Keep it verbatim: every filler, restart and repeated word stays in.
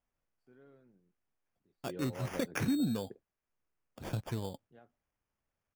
するんですよ。あ、え、来んの？社長。いや、